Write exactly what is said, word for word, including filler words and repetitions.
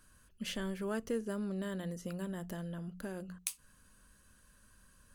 mushanju waatezamu munaana nizinga n'ataano na mukaaga